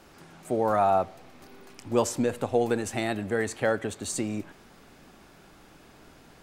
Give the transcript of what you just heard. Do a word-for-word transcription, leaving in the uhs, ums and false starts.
for uh, Will Smith to hold in his hand and various characters to see